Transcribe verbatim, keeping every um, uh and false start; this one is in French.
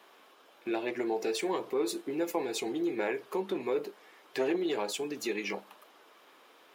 La réglementation impose une information minimale quant au mode de rémunération des dirigeants.